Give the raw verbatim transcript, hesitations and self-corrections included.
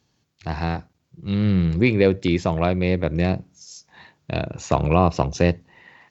นะฮะอืมวิ่งเร็วจีสองร้อยเมตรแบบเนี้ยเอ่อสองรอบสองเซต